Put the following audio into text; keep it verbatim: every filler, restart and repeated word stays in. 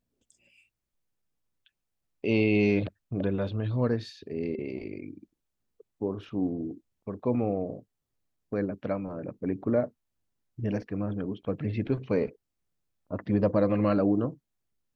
Eh, de las mejores eh, por su, por cómo fue la trama de la película, de las que más me gustó al principio fue Actividad Paranormal la uno,